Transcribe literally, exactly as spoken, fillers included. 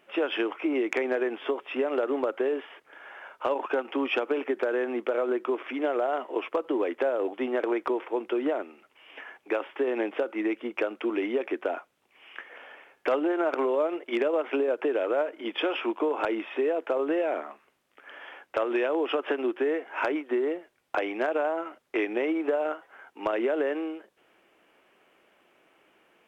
Txea, seurki, ekainaren sortzian larun batez, haurkantu txapelketaren iparraldeko finala ospatu baita Urdinarbeko frontoian, gazteen entzat ideki kantu lehiaketa. Taldeen arloan irabazle atera da Itsasuko Haizea taldea. Talde hau osatzen dute Haide, Ainara, Eneida, Maialen,